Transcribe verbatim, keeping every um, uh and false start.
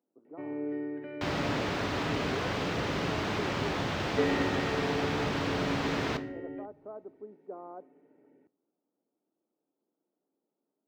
And if I tried to please God,